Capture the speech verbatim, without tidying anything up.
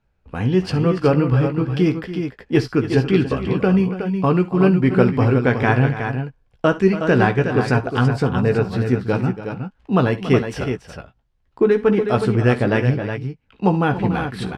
तपाईले छनौट गर्नुभएको केक यसको जटिल बनोट अनि अनुकूलन विकल्पहरूका कारण अतिरिक्त लागतको साथ आउँछ भनेर सूचित गर्न मलाई खेद छ। कुनै पनि असुविधाका लागि म माफी माग्छु।